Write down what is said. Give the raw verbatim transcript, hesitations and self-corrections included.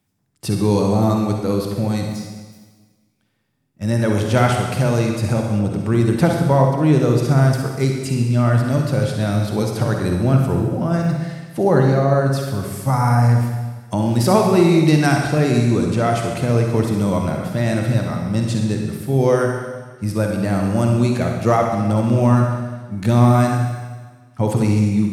to go along with those points. And then there was Joshua Kelly to help him with the breather. Touched the ball three of those times for eighteen yards, no touchdowns. Was targeted one for one, four yards for five only. So hopefully you did not play you a Joshua Kelly. Of course, you know I'm not a fan of him. I mentioned it before. He's let me down one week. I've dropped him no more. Gone. Hopefully you